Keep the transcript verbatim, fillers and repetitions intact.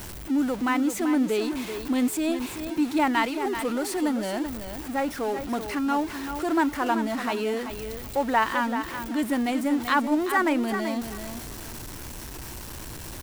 मुलुगमानि सोमोन्दै मोनसे बिगियानारि बुंफुरलु सोलोंनो, जायखौ मोगथाङाव फोरमान खालामनो हायो, अब्ला आं गोजोननायजों आबुं जानाय मोनो।